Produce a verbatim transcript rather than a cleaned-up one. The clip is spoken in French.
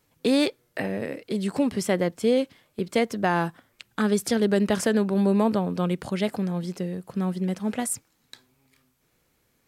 Et, euh, et du coup, on peut s'adapter et peut-être bah, investir les bonnes personnes au bon moment dans, dans les projets qu'on a envie de, qu'on a envie de mettre en place.